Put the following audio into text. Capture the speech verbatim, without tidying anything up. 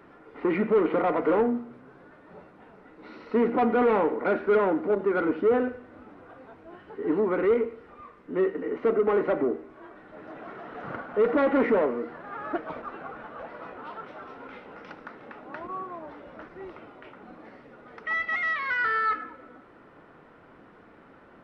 Ses épaules se rabattront, ses pantalons resteront pointés vers le ciel, et vous verrez les, les, simplement les sabots. Et pas autre chose.